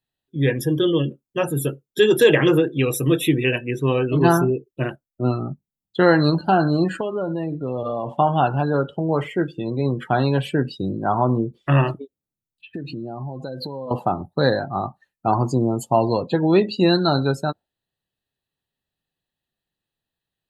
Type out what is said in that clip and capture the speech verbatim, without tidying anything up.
远程登录那是什这个这两个是有什么区别呢？你说如果是嗯嗯，就是您看您说的那个方法，它就是通过视频给你传一个视频，然后你嗯视频然后再做反馈啊，然后进行操作。这个 V P N 呢就像